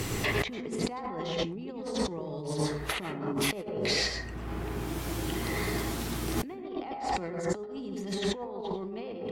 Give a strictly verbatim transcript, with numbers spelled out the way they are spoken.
to establish real scrolls from fakes. Many experts believe the scrolls were made